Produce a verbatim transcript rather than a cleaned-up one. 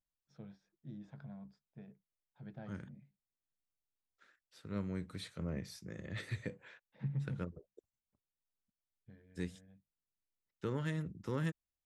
そうです。いい魚を釣って食べたいではい。すね。それはもう行くしかないですね。魚、へぜひ。え。どの辺、どの辺